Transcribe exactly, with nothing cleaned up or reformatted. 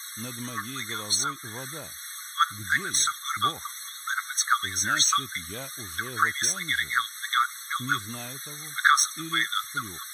Над моей головой вода. Где я, Бог? Значит, я уже в океане живу? Не знаю того или сплю?